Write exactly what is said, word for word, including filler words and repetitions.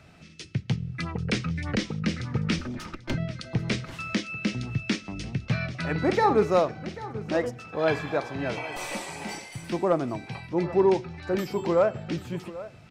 Impeccable ça. Next. Ouais, super, c'est génial. Chocolat maintenant. Donc Polo, t'as du chocolat, il te suffit.